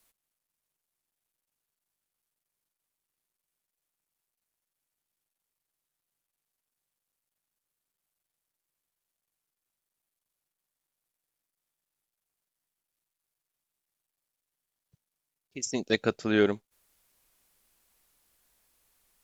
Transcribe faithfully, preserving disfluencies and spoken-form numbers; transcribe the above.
Kesinlikle katılıyorum.